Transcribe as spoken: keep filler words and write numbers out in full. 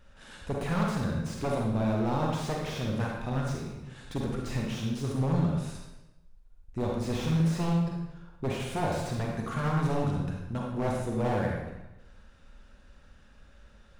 The countenance governed by a large section of that party to the pretensions of Monmouth. The opposition, it seemed, wished first to make the crown of England not worth the wearing.